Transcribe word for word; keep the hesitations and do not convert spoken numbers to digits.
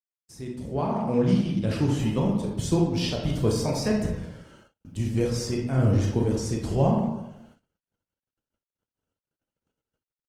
Ces trois, on lit la chose suivante, Psaume chapitre cent sept, du verset un jusqu'au verset trois.